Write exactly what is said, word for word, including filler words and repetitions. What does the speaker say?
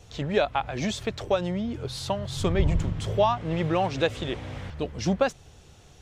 qui lui a, a juste fait trois nuits sans sommeil du tout, trois nuits blanches d'affilée. Donc je vous passe